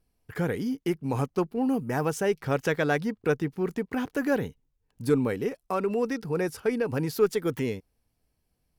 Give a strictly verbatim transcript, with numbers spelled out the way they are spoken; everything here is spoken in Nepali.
भर्खरै एक महत्त्वपूर्ण व्यावसायिक खर्चका लागि प्रतिपूर्ति प्राप्त गरेँ जुन मैले अनुमोदित हुनेछैन भनी सोचेको थिएँ।